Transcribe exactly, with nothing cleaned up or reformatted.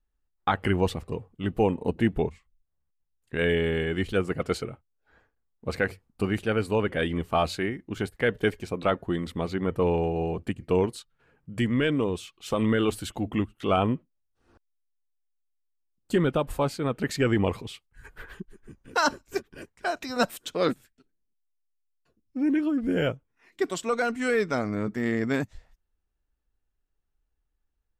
Ακριβώς αυτό. Λοιπόν, ο τύπος ε, δύο χιλιάδες δεκατέσσερα. Βασικά το δύο χιλιάδες δώδεκα έγινε η φάση. Ουσιαστικά επιτέθηκε στα Drag Queens μαζί με το Tiki Torch. Ντυμένος σαν μέλος της Ku Klux Klan. Και μετά αποφάσισε να τρέξει για δήμαρχος. Κάτι είναι αυτό. Δεν έχω ιδέα. Και το σλόγγαν ποιο ήταν? Ότι δεν...